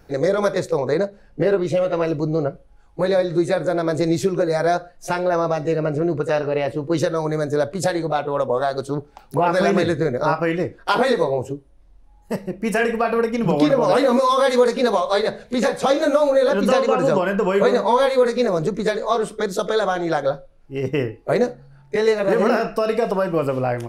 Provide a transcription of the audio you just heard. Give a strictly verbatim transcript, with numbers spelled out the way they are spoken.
मेरोमा त्यस्तो हुँदैन मेरो विषयमा तपाईले बुझ्नु न मैले अहिले दुई चार जना मान्छे निशुल्क ल्याएर सांगलामा बाँधेर मान्छे पनि उपचार गरेको छु पैसा नहुने मान्छेलाई पछाडीको बाटोबाट भगाएको छु गर्दैलाई मैले त्यो आफैले आफैले भगाउँछु पछाडीको बाटोबाट किन भगाउँछु किन हैन म अगाडिबाट किन हैन पछाडी छैन नहुनेलाई पछाडीबाट भने त भयो हैन अगाडिबाट किन भन्छु पछाडी अरु फेरि सबैलाई बानी लाग्ला ए हैन त्यसले गर्दा एउटा तरिका तपाईको गजब लाग्यो